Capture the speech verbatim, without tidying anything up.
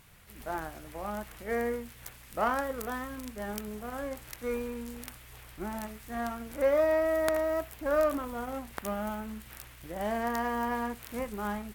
by the waters, by land and by sea. My sound it to my loved one, that is mine.